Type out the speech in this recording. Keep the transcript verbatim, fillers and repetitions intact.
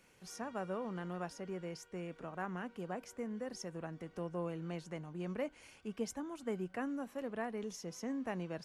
Sábado, una nueva serie de este programa que va a extenderse durante todo el mes de noviembre y que estamos dedicando a celebrar el sesenta aniversario